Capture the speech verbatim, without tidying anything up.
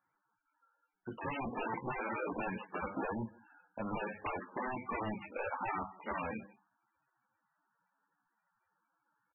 The team takes one against Dublin and led by three points at half time.